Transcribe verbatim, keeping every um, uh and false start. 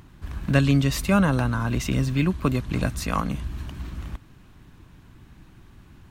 dall'ingestione all'analisi e sviluppo di applicazioni.